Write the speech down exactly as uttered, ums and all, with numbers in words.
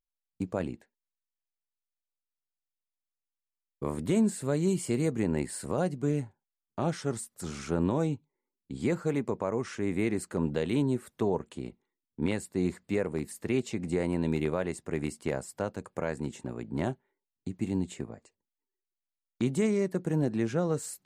Ипполит. В день своей серебряной свадьбы Ашерст с женой ехали по поросшей вереском долине в Торки, место их первой встречи, где они намеревались провести остаток праздничного дня и переночевать. Идея эта принадлежала